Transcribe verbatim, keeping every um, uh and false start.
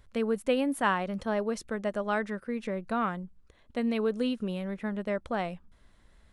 They would stay inside until I whispered that the larger creature had gone. Then they would leave me and return to their play.